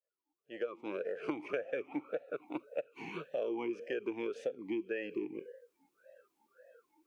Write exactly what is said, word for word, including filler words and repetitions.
You go from there. Okay. Always good to have something good day, didn't it?